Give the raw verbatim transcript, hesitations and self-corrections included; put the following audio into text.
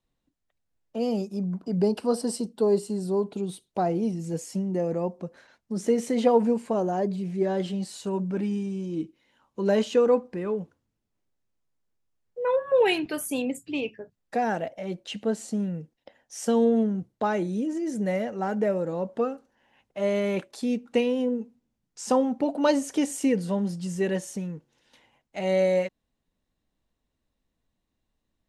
Hein, e, e bem que você citou esses outros países assim da Europa. Não sei se você já ouviu falar de viagens sobre o leste europeu. Muito assim, me explica. Cara, é tipo assim, são países, né, lá da Europa, é, que tem, são um pouco mais esquecidos, vamos dizer assim.